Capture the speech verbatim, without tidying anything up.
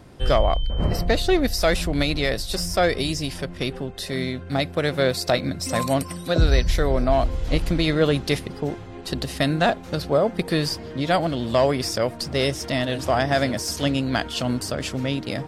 go up. Especially with social media, it's just so easy for people to make whatever statements they want, whether they're true or not. It can be really difficult to defend that as well, because you don't want to lower yourself to their standards by having a slinging match on social media.